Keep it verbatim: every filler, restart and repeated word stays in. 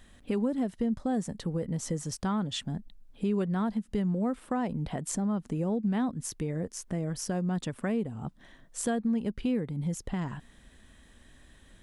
It would have been pleasant to witness his astonishment. He would not have been more frightened had some of the old mountain spirits they are so much afraid of suddenly appeared in his path.